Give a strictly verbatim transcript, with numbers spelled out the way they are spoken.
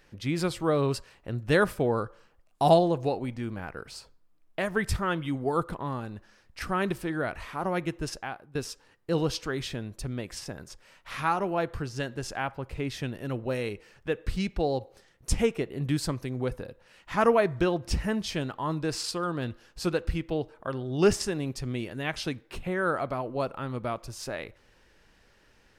Jesus rose, and therefore all of what we do matters. Every time you work on trying to figure out, how do I get this this illustration to make sense? How do I present this application in a way that people take it and do something with it? How do I build tension on this sermon so that people are listening to me and they actually care about what I'm about to say?